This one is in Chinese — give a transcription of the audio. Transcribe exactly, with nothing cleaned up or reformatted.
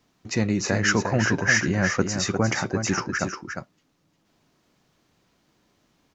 建立在受控制的实验和仔细观察的基础上。